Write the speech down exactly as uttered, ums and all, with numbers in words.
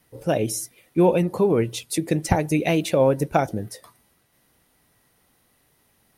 Please, you are encouraged to contact the H R department.